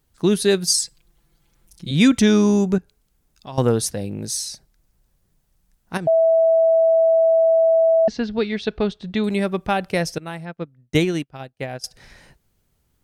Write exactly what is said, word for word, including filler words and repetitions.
exclusives, YouTube, all those things. I'm This is what you're supposed to do when you have a podcast, and I have a daily podcast